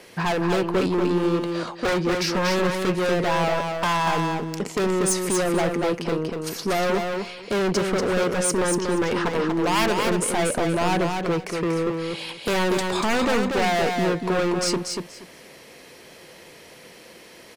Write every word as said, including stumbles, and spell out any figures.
how to make what you need, or you're trying to figure it out, um, things feel like they can flow in a different way this month. You might have a lot of insight, a lot of breakthrough, and part of what you're going to